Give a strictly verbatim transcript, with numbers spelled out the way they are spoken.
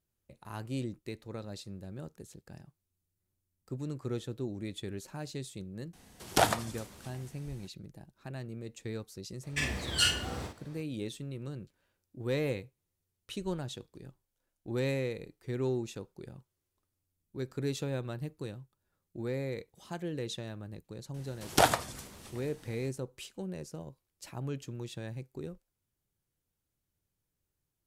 아기일 때 돌아가신다면 어땠을까요? 그분은 그러셔도 우리의 죄를 사하실 수 있는 완벽한 생명이십니다. 하나님의 죄 없으신 생명이십니다. 그런데 이 예수님은 왜 피곤하셨고요? 왜 괴로우셨고요? 왜 그러셔야만 했고요? 왜 화를 내셔야만 했고요? 성전에서 왜 배에서 피곤해서 잠을 주무셔야 했고요?